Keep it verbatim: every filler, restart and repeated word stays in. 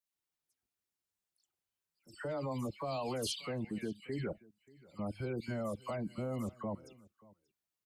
The crowd on the far left seemed to get bigger, and I heard now a faint murmur from it.